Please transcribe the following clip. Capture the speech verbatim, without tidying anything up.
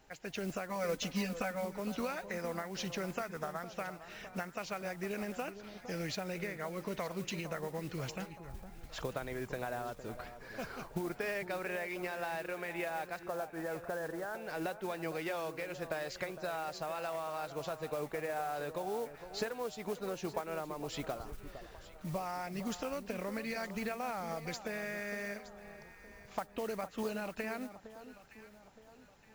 Gaztetxoentzako edo txikientzako kontua, edo nagusitxoentzat eta dantzan dantzasaleak direnentzat, edo izan leke gaueko eta ordu txikietako kontua, ezta? Eskotan ibiltzen gara batzuk. Urteek aurrera egin ala erromeriak asko aldatu dira Euskal Herrian, aldatu baino gehiago geroz eta eskaintza zabalagoagaz gozatzeko aukerea dekogu. Zer moz ikusten duzu panorama musikala? Ba, nik uste dut erromeriak dirala beste faktore batzuen artean